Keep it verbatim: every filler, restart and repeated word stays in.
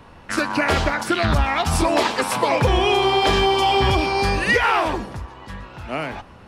To get back to the lab so I can smoke. Ooh, yo! All right.